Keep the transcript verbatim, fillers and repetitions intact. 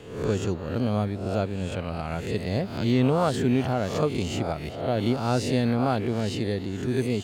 ချုပ်ပေါ့နော်မြန်မာပြည်ကိုစားပြုနေကျွန်တော်လာတာဖြစ်တယ်အရင်တော့ဆွေးနွေးထားတာ၆ကြိမ်ရှိပါပြီအဲ့ဒါဒီအာဆီယံမှာဒီမှာရှိတဲ့ဒီအထူးသဖြင့်